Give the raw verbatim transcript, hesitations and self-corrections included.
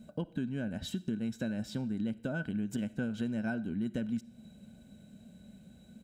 obtenu à la suite de l'installation des lecteurs et le directeur général de l'établissement